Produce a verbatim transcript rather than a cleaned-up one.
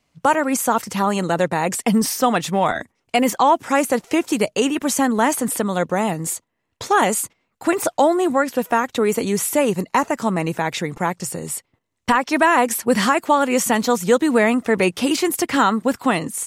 buttery soft Italian leather bags, and so much more. And is all priced at fifty to eighty percent less than similar brands. Plus, Quince only works with factories that use safe and ethical manufacturing practices. Pack your bags with high-quality essentials you'll be wearing for vacations to come with Quince.